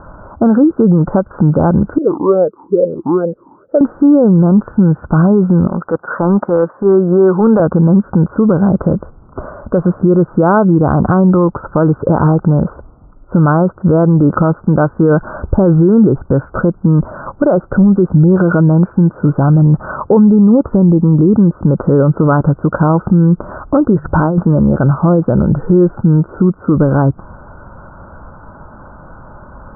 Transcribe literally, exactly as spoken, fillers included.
In riesigen Töpfen werden viele Urerzieheruhren von vielen Menschen Speisen und Getränke für je hunderte Menschen zubereitet. Das ist jedes Jahr wieder ein eindrucksvolles Ereignis. Zumeist werden die Kosten dafür persönlich bestritten oder es tun sich mehrere Menschen zusammen, um die notwendigen Lebensmittel und so weiter zu kaufen und die Speisen in ihren Häusern und Höfen zuzubereiten.